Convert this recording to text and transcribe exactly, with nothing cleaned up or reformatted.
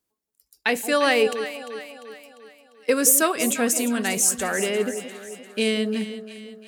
I feel like it was so interesting when I started in